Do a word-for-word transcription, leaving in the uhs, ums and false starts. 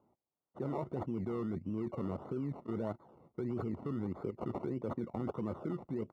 Sie haben auch das Modell mit null Komma fünf oder wenn Sie schon fünfundvierzig sind, das mit eins Komma fünf wird